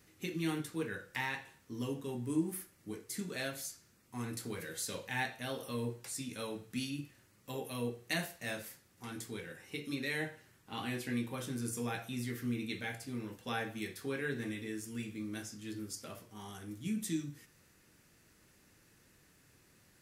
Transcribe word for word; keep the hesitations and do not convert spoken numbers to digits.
hit me on Twitter at LocoBooth with two F's on Twitter. So at L O C O B O O F F on Twitter. Hit me there. I'll answer any questions. It's a lot easier for me to get back to you and reply via Twitter than it is leaving messages and stuff on YouTube.